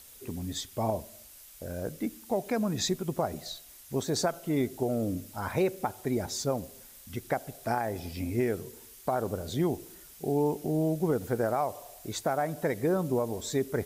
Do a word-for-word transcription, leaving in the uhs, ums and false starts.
municipal de qualquer município do país. Você sabe que com a repatriação de capitais de dinheiro para o Brasil, o, o governo federal estará entregando a você,